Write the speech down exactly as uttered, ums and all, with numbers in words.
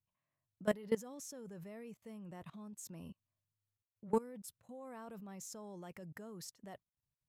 But it is also the very thing that haunts me. Words pour out of my soul like a ghost that